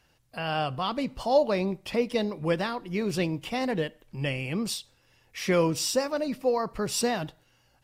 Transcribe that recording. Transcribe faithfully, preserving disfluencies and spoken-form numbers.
Uh, Bobby, polling taken without using candidate names shows seventy-four percent